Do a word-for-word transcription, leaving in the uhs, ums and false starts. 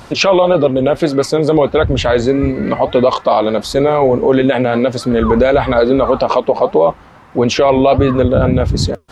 ان شاء الله نقدر ننافس، بس انا زي ما قلت لك مش عايزين نحط ضغط على نفسنا ونقول ان احنا هننافس من البدايه، احنا عايزين ناخدها خطوه خطوه وان شاء الله باذن الله هننافس يعني.